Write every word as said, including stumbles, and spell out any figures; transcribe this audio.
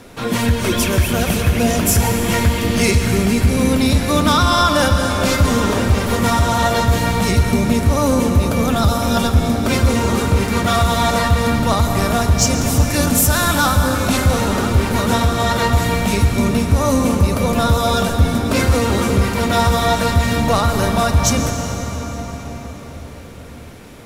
የተረፈበት ይሁን ይሁን ይሁን ዓለም ይሁን ዓለም ይሁን ይሁን ይሁን ዓለም ይሁን ይሁን ዓለም በሀገራችን ፍቅር ሰላም ይሁን ይሁን ዓለም ይሁን ይሁን ይሁን ዓለም ይሁን ይሁን ዓለም በዓለማችን